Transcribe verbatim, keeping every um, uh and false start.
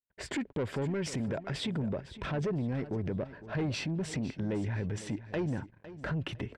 Street ꯄꯔꯐꯣꯔꯃꯔꯁꯤꯡꯗ ꯑꯁꯤꯒꯨꯝꯕ ꯊꯥꯖꯅꯤꯡꯉꯥꯏ ꯑꯣꯏꯗꯕ ꯍꯩꯁꯤꯡꯕꯁꯤꯡ ꯂꯩ ꯍꯥꯏꯕꯁꯤ ꯑꯩꯅ ꯈꯪꯈꯤꯗꯦ꯫